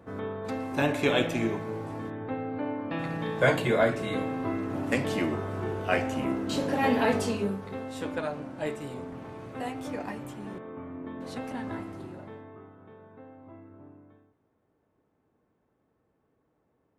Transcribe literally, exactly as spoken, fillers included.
Thank you, I T U. Thank you, I T U. Thank you, I T U. Shukran, I T U. Shukran, I T U. Thank you, I T U. Shukran, I T U.